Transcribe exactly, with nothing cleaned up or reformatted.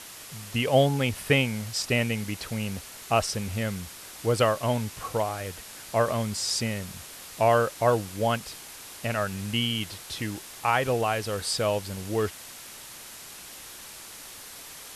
the only thing standing between us and him was our own pride, our own sin, our our want and our need to idolize ourselves and worship